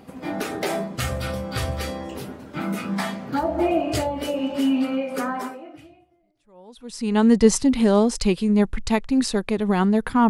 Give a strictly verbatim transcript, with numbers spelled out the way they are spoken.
Trolls were seen on the distant hills taking their protecting circuit around their comrades.